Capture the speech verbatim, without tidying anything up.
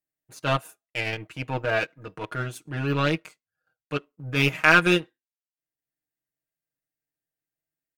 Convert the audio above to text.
stuff and people that the bookers really like, but they haven't